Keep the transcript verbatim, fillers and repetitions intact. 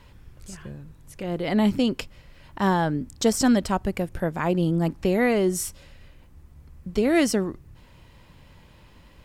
That's yeah, good. It's good. And I think um, just on the topic of providing, like there is, there is a,